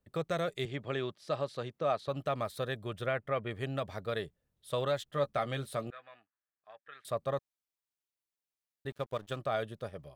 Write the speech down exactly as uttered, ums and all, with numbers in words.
ଏକତାର ଏହିଭଳି ଉତ୍ସାହ ସହିତ ଆସନ୍ତା ମାସରେ ଗୁଜରାଟର ବିଭିନ୍ନ ଭାଗରେ ସୌରାଷ୍ଟ୍ର ତାମିଲ ସଙ୍ଗମମ୍ ଅପ୍ରେଲ ସତର ତାରିଖ ପର୍ଯ୍ୟନ୍ତ ଆୟୋଜିତ ହେବ ।